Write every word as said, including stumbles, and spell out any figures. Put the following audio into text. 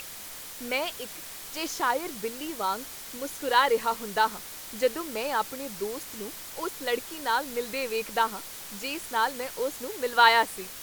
ਮੈਂ ਇੱਕ ਚੇਸ਼ਾਇਰ ਬਿੱਲੀ ਵਾਂਗ ਮੁਸਕਰਾ ਰਿਹਾ ਹੁੰਦਾ ਹਾਂ ਜਦੋਂ ਮੈਂ ਆਪਣੇ ਦੋਸਤ ਨੂੰ ਉਸ ਲੜਕੀ ਨਾਲ ਮਿਲਦੇ ਵੇਖਦਾ ਹਾਂ ਜਿਸ ਨਾਲ ਮੈਂ ਉਸ ਨੂੰ ਮਿਲਵਾਇਆ ਸੀ।